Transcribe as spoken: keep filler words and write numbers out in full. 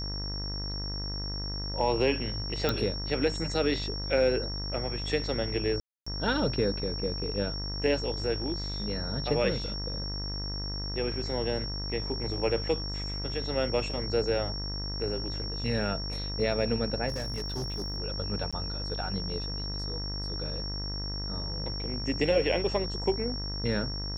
Oh, selten. Ich habe Okay. ich habe letztens habe ich äh, ähm, habe ich Chainsaw Man gelesen. Ah, okay, okay, okay, okay, ja. Der ist auch sehr gut, Ja, Chainsaw aber Man ist ich auch geil. ja, aber ich würde es noch mal gern gern gucken, so, weil der Plot von Chainsaw Man war schon sehr, sehr sehr, sehr gut, finde ich. Ja. Ja, bei Nummer drei wäre mir Tokyo Ghoul, aber nur der Manga. Also der Anime finde ich nicht so, so geil. Oh. Okay. Den, den habe ich angefangen zu gucken. Ja.